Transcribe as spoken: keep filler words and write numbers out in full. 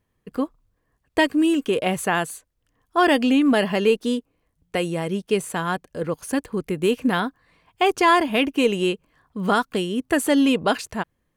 کو تکمیل کے احساس اور اگلے مرحلے کی تیاری کے ساتھ رخصت ہوتے دیکھنا ایچ آر ہیڈ کے لیے واقعی تسلی بخش تھا۔